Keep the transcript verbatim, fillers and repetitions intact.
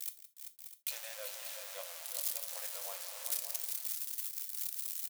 Quelle est la longueur pour les mémoires?